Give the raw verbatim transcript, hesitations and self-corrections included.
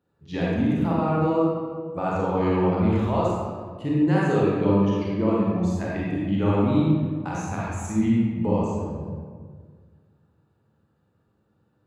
جدید خبر داد و از آقای روحانی خواست که نذاره دانشجویان مستعد ایرانی از تحصیل باز